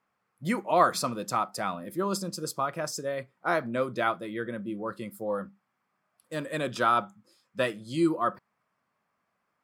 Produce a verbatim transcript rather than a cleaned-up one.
you are some of the top talent. If you're listening to this podcast today, I have no doubt that you're going to be working for in, in a job that you are